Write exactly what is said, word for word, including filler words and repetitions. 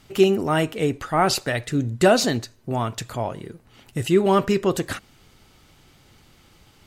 like a prospect who doesn't want to call you. If you want people to